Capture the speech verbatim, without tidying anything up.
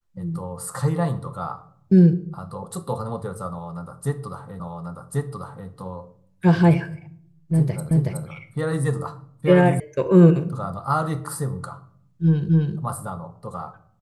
えっと、スカイラインとか、うん。あと、ちょっとお金持ってるやつは、あの、なんだ、Z だ、えーの、なんだ、Z だ、えっと、あ、はいはい。なん Z だ、だい、なん Z だっけ。だったかな。フェアラディ Z だ。フェアラディ フェラーリと、う Z とん。か、あの、アールエックスセブン か。うんうん。マツダの、とか。